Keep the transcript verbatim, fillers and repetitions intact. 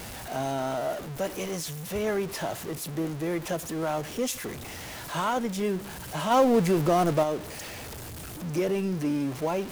Uh, but it is very tough. It's been very tough throughout history. How did you, how would you have gone about getting the white